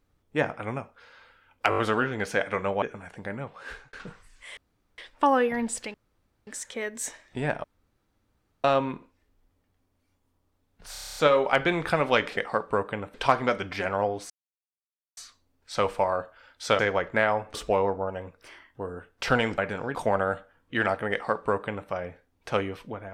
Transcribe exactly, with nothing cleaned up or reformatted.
Yeah, I don't know. I was originally going to say I don't know what, and I think I know. Follow your instincts, kids. Yeah. Um. So I've been kind of like heartbroken talking about the generals so far. So say like now, spoiler warning, we're turning. I didn't read corner. You're not going to get heartbroken if I tell you what happened.